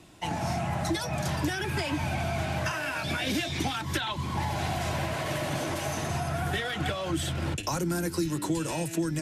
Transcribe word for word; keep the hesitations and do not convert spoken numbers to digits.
Nope, not a thing. Ah, my hip popped out. There it goes. Automatically record all four